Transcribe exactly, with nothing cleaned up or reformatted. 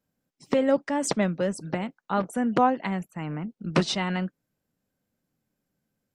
Fellow cast members Ben Oxenbould and Simon Buchanan